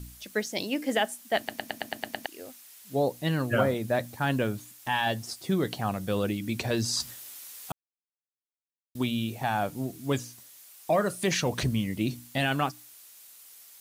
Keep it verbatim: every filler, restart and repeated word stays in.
one hundred percent you because that's that, that, that, that, that, that you. Well, in a yeah. way, that kind of adds to accountability because uh, we have with artificial community, and I'm not